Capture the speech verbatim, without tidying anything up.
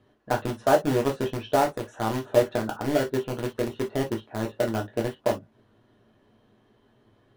Nach dem zweiten juristischen Staatsexamen folgte eine anwaltliche und richterliche Tätigkeit beim Landgericht Bonn.